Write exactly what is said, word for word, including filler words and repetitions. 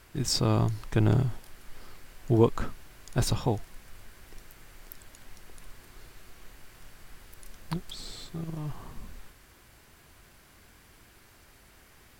it's uh, gonna work as a whole. Oops. Uh,